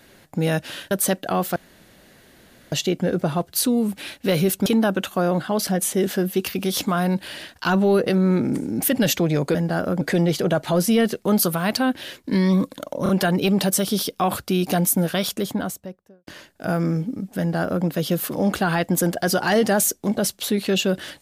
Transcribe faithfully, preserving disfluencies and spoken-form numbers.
mir Rezept auf, was steht mir überhaupt zu, wer hilft mir, Kinderbetreuung, Haushaltshilfe, wie kriege ich mein Abo im Fitnessstudio, wenn da irgend kündigt oder pausiert und so weiter. Und dann eben tatsächlich auch die ganzen rechtlichen Aspekte, wenn da irgendwelche Unklarheiten sind. Also all das und das Psychische,